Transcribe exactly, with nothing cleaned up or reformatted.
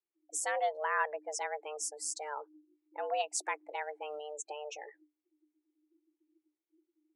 It sounded loud because everything's so still, and we expect that everything means danger.